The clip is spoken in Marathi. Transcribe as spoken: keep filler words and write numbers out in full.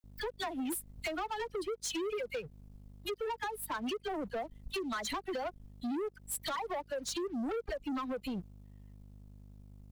तू नाहीस तेव्हा मला तुझी चीड येते. मी तुला काल सांगितलं होतं की माझ्याकडं ल्यूक स्कायवॉकरची मूळ प्रतिमा होती.